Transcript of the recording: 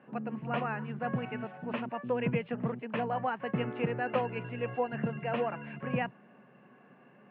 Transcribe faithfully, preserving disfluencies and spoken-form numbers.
Потом слова, не забыть этот вкус на повторе. Вечер крутит голова, затем череда долгих телефонных разговоров. Приятно